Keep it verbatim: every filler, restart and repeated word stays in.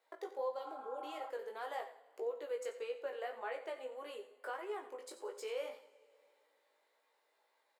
போகாம மூடியே இருக்கிறதுனால போட்டு வச்ச பேப்பர்ல மழை தண்ணி ஊறி கரையான் புடிச்சு போச்சே.